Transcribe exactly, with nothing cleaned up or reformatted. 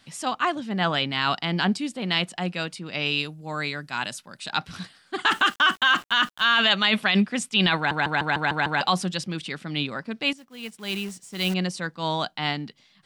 So I live in L A now, and on Tuesday nights, I go to a warrior goddess workshop that my friend Christina ra- ra- ra- ra- ra- ra- also just moved here from New York. But basically, it's ladies sitting in a circle and